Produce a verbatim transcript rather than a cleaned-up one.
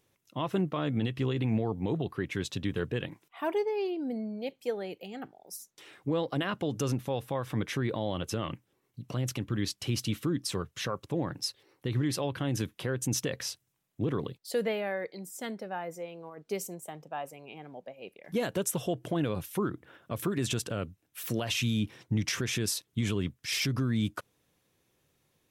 often by manipulating more mobile creatures to do their bidding. How do they manipulate animals? Well, an apple doesn't fall far from a tree all on its own. Plants can produce tasty fruits or sharp thorns. They can produce all kinds of carrots and sticks. Literally. So they are incentivizing or disincentivizing animal behavior. Yeah, that's the whole point of a fruit. A fruit is just a fleshy, nutritious, usually sugary